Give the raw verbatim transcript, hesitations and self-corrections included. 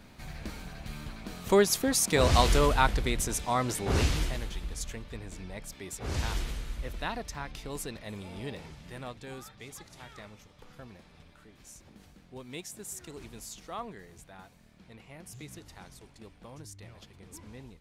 For his first skill, Aldo activates his arm's latent energy to strengthen his next basic attack. If that attack kills an enemy unit, then Aldo's basic attack damage will permanently increase. What makes this skill even stronger is that enhanced basic attacks will deal bonus damage against minions